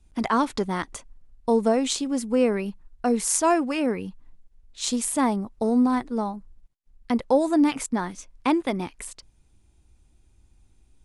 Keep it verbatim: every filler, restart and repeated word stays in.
And after that, although she was weary, oh so weary, she sang all night long, and all the next night and the next.